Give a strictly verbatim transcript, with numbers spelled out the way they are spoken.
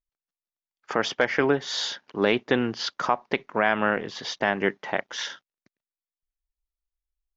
For specialists, Layton's Coptic grammar is the standard text.